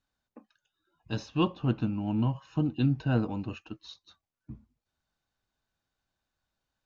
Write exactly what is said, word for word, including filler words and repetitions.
Es wird heute nur noch von Intel unterstützt.